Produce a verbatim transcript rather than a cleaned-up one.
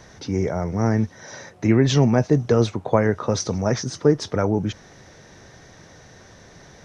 G T A Online. The original method does require custom license plates, but I will be